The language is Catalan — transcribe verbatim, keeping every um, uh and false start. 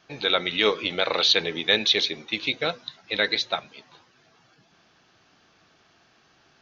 de la millor i més recent evidència científica en aquest àmbit.